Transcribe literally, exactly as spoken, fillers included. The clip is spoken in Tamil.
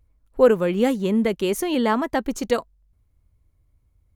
ஒரு வழியா எந்த கேஸும் இல்லாம தப்பிச்சிட்டோம்.